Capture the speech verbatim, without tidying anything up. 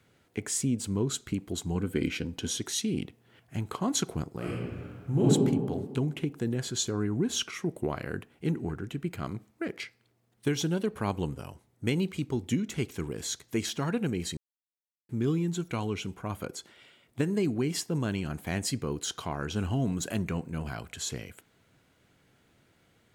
exceeds most people's motivation to succeed, and consequently, most people don't take the necessary risks required in order to become rich. There's another problem, though. Many people do take the risk. They start an amazing millions of dollars in profits. Then they waste the money on fancy boats, cars, and homes and don't know how to save.